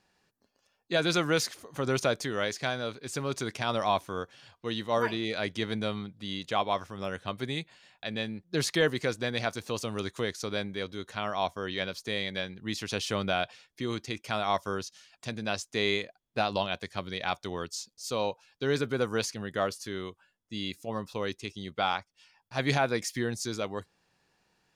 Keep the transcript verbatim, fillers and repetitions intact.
Yeah, there's a risk f- for their side too, right? It's kind of it's similar to the counter offer where you've Right. already uh, given them the job offer from another company, and then they're scared because then they have to fill something really quick. So then they'll do a counter offer. You end up staying, and then research has shown that people who take counter offers tend to not stay that long at the company afterwards. So there is a bit of risk in regards to the former employee taking you back. Have you had experiences at work?